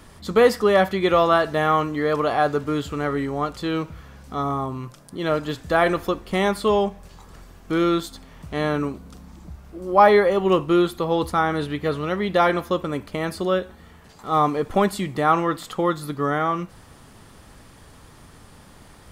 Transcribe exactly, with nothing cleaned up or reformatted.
So basically, after you get all that down, you're able to add the boost whenever you want to. Um, you know, just diagonal flip, cancel, boost, and why you're able to boost the whole time is because whenever you diagonal flip and then cancel it, um, it points you downwards towards the ground.